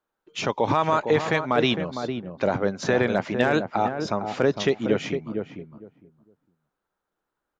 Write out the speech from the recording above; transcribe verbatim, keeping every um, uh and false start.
Yokohama F. Marinos, tras vencer en la final a Sanfrecce Hiroshima.